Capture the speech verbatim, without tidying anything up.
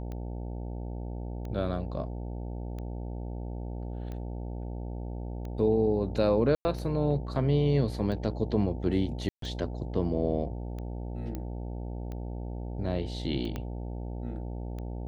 だからなんか、そうだ、俺はその髪を染めたこともブリーチをしたこともないし、